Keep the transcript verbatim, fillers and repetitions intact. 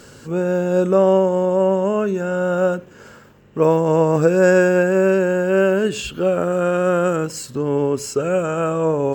ولایت راه عشق است و سعادت